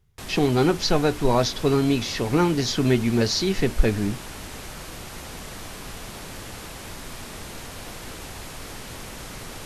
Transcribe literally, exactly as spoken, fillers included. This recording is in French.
d'un observatoire astronomique sur l'un des sommets du massif est prévue.